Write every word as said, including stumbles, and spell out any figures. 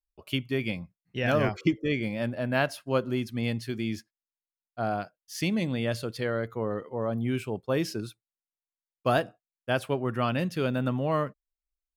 keep digging. Yeah, no, yeah. keep digging. And and that's what leads me into these uh, seemingly esoteric or or unusual places. But that's what we're drawn into. And then the more